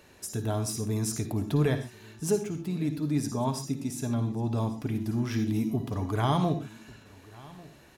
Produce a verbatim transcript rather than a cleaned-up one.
Ste dan slovenske kulture začutili tudi z gosti, ki se nam bodo pridružili v programu.